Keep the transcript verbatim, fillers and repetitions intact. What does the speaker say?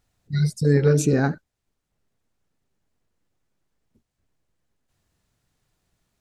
Estudié la ansiedad.